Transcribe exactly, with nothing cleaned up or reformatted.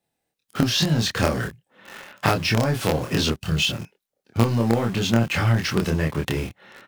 Whose sin is covered? How joyful is a person whom the Lord does not charge with iniquity,